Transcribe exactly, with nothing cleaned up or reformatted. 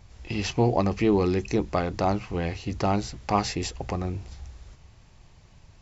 his moves on the field were likened by a dance where he danced past his opponents